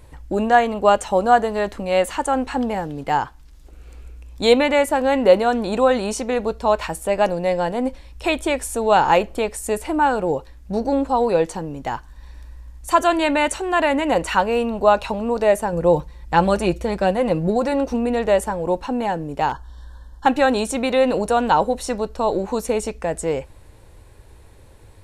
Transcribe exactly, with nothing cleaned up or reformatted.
온라인과 전화 등을 통해 사전 판매합니다. 예매 대상은 내년 일월 이십일부터 닷새간 운행하는 케이티엑스와 아이티엑스 새마을호, 무궁화호 열차입니다. 사전 예매 첫날에는 장애인과 경로 대상으로, 나머지 이틀간은 모든 국민을 대상으로 판매합니다. 한편 이십일은 오전 아홉 시부터 오후 세 시까지,